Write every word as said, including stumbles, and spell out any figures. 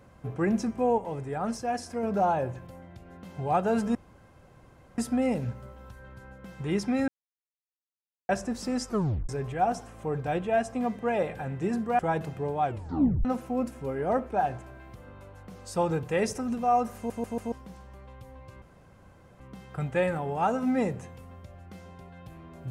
The principle of the ancestral diet. What does this mean? This means the digestive system is adjusted for digesting a prey, and this breath try to provide food for your pet. So the taste of the wild food contain a lot of meat.